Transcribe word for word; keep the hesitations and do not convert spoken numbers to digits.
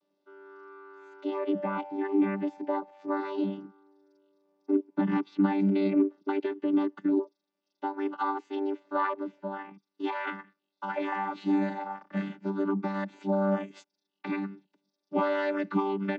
Scary bat, you're nervous about flying. Perhaps my name might have been a clue, but we've all seen you fly before. Yeah, I have, yeah, the little bat flies. And why I recall